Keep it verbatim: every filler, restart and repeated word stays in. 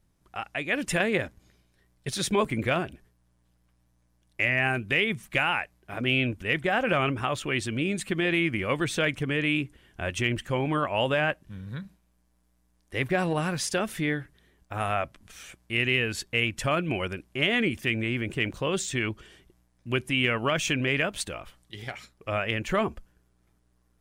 I, I got to tell you, it's a smoking gun. And they've got, I mean, they've got it on them. House Ways and Means Committee, the Oversight Committee, uh, James Comer, all that. Mm-hmm. They've got a lot of stuff here. Uh, it is a ton more than anything they even came close to with the uh, Russian made-up stuff. Yeah. Uh, and Trump.